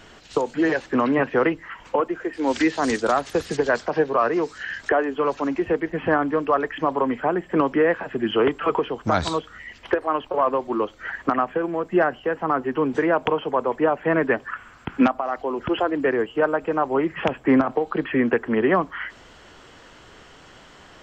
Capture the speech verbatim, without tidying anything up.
το οποίο η αστυνομία θεωρεί ότι χρησιμοποίησαν οι δράστες στις δεκαεπτά Φεβρουαρίου κατά της δολοφονικής επίθεσης εναντίον του Αλέξη Μαυρομιχάλη, στην οποία έχασε τη ζωή του ο εικοσιοκτάχρονος Στέφανος Παπαδόπουλος. Να αναφέρουμε ότι οι αρχές αναζητούν τρία πρόσωπα τα οποία φαίνεται να παρακολουθούσαν την περιοχή αλλά και να βοήθησαν στην απόκρυψη των τεκμηρίων.